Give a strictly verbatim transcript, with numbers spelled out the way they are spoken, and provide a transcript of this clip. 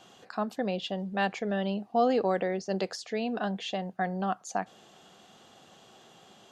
Confirmation, matrimony, holy orders, and extreme unction are not sacraments.